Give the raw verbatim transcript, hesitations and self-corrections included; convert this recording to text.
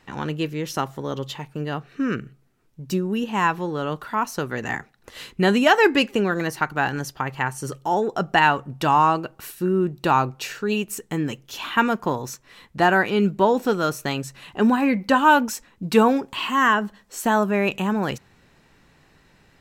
I want to give yourself a little check and go, hmm, do we have a little crossover there? Now, the other big thing we're going to talk about in this podcast is all about dog food, dog treats, and the chemicals that are in both of those things, and why your dogs don't have salivary amylase.